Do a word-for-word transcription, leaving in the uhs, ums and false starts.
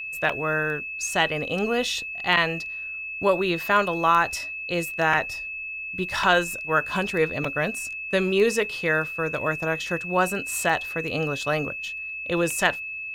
that were set in English. And what we've found a lot is that because we're a country of immigrants, the music here for the Orthodox Church wasn't set for the English language. It was set